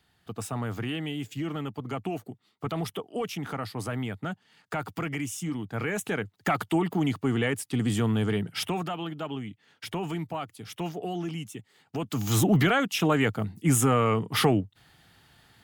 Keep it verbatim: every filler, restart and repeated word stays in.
Это самое время эфирное на подготовку, потому что очень хорошо заметно, как прогрессируют рестлеры, как только у них появляется телевизионное время. Что в дабл ю дабл ю и, что в Impact, что в All Elite. Вот в, убирают человека из э, шоу,